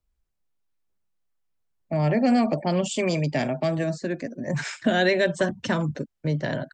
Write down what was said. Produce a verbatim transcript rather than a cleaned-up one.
あれがなんか楽しみみたいな感じはするけどね。あれがザ・キャンプみたいな。